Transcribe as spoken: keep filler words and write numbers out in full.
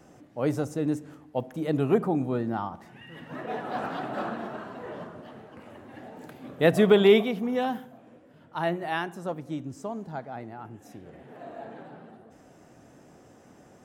Äußerst selten ist, ob die Entrückung wohl naht. Jetzt überlege ich mir allen Ernstes, ob ich jeden Sonntag eine anziehe.